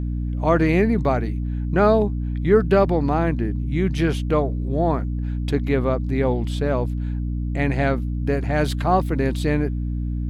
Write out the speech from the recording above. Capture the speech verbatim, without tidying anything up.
or to anybody. No, you're double-minded. You just don't want to give up the old self and have that has confidence in it